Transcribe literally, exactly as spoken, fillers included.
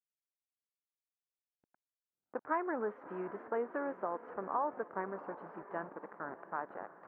The primer list view displays the results from all of the primer searches you've done for the current project.